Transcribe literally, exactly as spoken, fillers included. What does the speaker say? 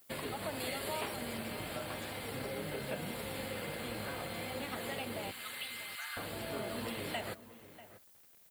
คนนี้แล้วก็คนนี้ค่ะเสื้อแดงๆแต่